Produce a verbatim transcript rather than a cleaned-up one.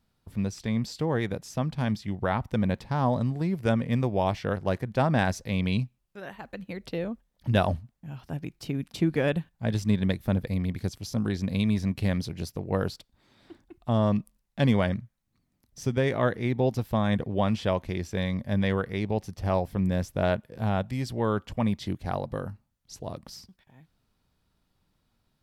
from the same story that sometimes you wrap them in a towel and leave them in the washer like a dumbass, Amy. Did that happen here too? No. Oh, that'd be too too good. I just need to make fun of Amy because for some reason Amy's and Kim's are just the worst. um. Anyway, so they are able to find one shell casing, and they were able to tell from this that uh, these were twenty-two caliber slugs. Okay.